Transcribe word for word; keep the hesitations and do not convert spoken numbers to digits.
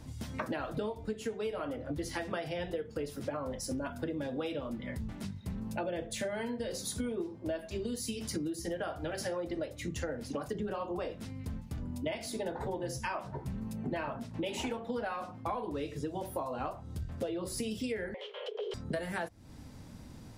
Now, don't put your weight on it. I'm just having my hand there placed for balance. I'm not putting my weight on there. I'm going to turn the screw lefty-loosey to loosen it up. Notice I only did like two turns. You don't have to do it all the way. Next, you're going to pull this out. Now, make sure you don't pull it out all the way because it will fall out. But you'll see here that it has